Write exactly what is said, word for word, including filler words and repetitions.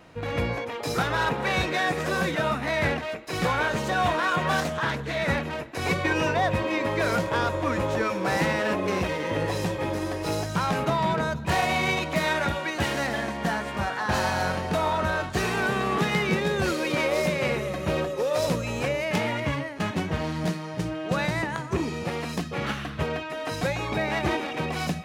Run my fingers through your hair, gonna show how much I care. If you let me, girl, I'll put your man ahead. I'm gonna take care of business, that's what I'm gonna do with you, yeah. Oh yeah. Well, ooh, baby.